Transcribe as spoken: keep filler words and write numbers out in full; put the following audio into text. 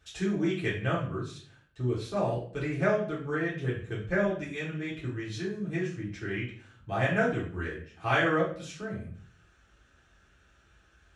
too weak in numbers to assault, but he held the bridge and compelled the enemy to resume his retreat by another bridge higher up the stream.